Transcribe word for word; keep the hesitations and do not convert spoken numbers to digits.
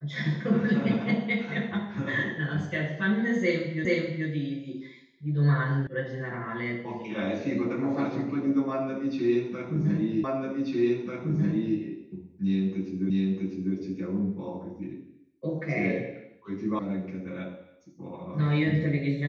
No scherzo, fammi un esempio esempio di di di domanda generale così. Okay, sì, potremmo farci un po' di domanda a vicenda Mh-mh. così domanda a vicenda Mh-mh. così niente, ci niente, ci esercitiamo un po' così. Se Okay. poi ti va anche a te, si può No, io in televisione